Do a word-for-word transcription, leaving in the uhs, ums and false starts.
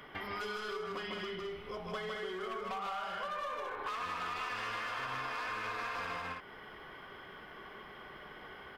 Little baby, a baby of mine.